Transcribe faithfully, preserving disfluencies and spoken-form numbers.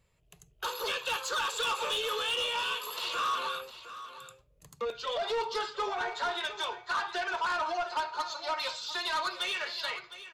Get that trash off of me, you idiot! Will you just do what I tell you to do? God damn it, if I had a wartime cousin in the area of Sicilian, I wouldn't be in this shape!